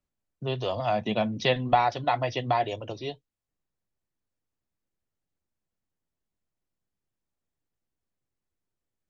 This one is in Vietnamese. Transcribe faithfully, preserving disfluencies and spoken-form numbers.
Tôi tưởng hả chỉ cần trên ba chấm năm hay trên ba điểm là được chứ.